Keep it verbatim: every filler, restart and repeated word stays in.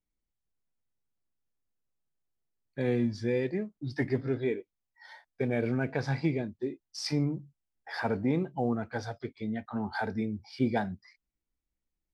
¿En serio? ¿Usted qué prefiere? ¿Tener una casa gigante sin jardín o una casa pequeña con un jardín gigante?